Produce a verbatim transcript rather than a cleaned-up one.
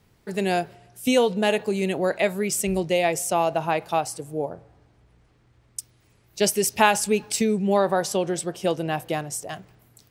Than a field medical unit where every single day I saw the high cost of war. Just this past week, two more of our soldiers were killed in Afghanistan.